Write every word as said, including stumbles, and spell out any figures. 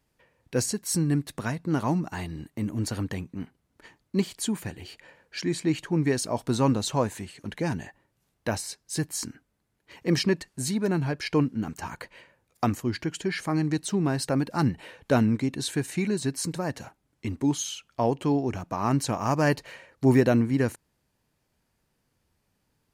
Das Sitzen nimmt breiten Raum ein in unserem Denken. Nicht zufällig, schließlich tun wir es auch besonders häufig und gerne. Das Sitzen. Im Schnitt siebeneinhalb Stunden am Tag. Am Frühstückstisch fangen wir zumeist damit an, dann geht es für viele sitzend weiter. In Bus, Auto oder Bahn zur Arbeit, wo wir dann wieder